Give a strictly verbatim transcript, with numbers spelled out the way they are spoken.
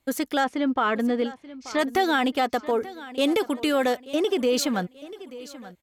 Music ക്ലാസ്സിലും പാടുന്നതിൽ ശ്രദ്ധ കാണിക്കാത്തപ്പോൾ എന്റെ കുട്ടിയോട് എനിക്ക് ദേഷ്യം വന്നു.